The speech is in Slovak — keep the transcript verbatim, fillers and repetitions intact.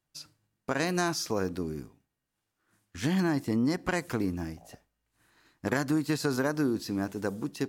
prenasledujú. Žehnajte, nepreklínajte. Radujte sa s radujúcimi, a teda buďte